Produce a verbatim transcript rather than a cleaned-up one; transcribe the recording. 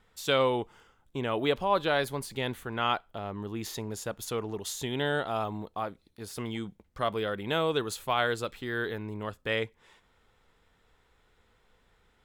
So, you know, we apologize once again for not um, releasing this episode a little sooner. Um, I, as some of you probably already know, there was fires up here in the North Bay.